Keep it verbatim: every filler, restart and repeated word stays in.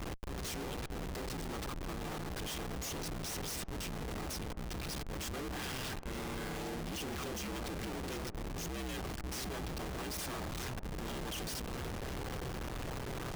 przez Ministerstwo Innowacji i Polityki Społecznej. Jeżeli chodzi o te priorytety, brzmienie, słucham tutaj Państwa na naszej stronie.